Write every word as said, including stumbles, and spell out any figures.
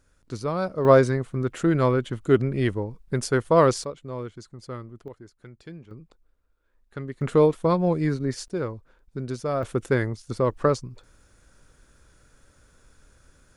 Desire arising from the true knowledge of good and evil, insofar as such knowledge is concerned with what is contingent, can be controlled far more easily still than desire for things that are present.